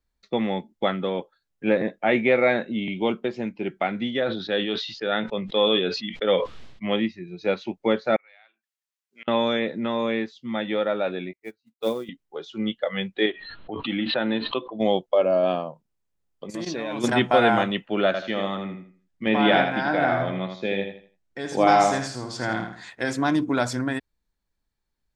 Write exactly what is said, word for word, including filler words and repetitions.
como cuando le, hay guerra y golpes entre pandillas, o sea, ellos sí se dan con todo y así, pero como dices, o sea, su fuerza real no es, no es mayor a la del ejército y pues únicamente utilizan esto como para, pues, no sí, sé, no, algún o sea, tipo para, de manipulación mediática o no sé. Es wow. más eso, o sea, es manipulación mediática.